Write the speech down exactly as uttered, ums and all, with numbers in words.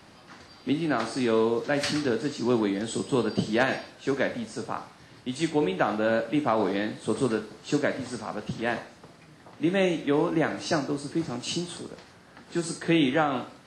民进党是由赖清德这几位委员所做的提案修改地治法，以及国民党的立法委员所做的修改地治法的提案，里面有两项都是非常清楚的，就是可以让